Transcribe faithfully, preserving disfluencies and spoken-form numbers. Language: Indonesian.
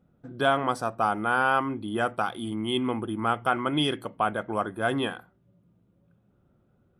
Sedang masa tanam, dia tak ingin memberi makan menir kepada keluarganya.